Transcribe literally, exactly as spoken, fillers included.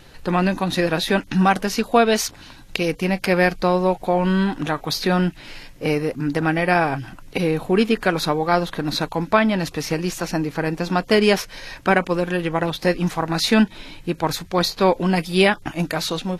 tomando en consideración martes y jueves, que tiene que ver todo con la cuestión eh, de, de manera eh, jurídica, los abogados que nos acompañan, especialistas en diferentes materias, para poderle llevar a usted información y, por supuesto, una guía en casos muy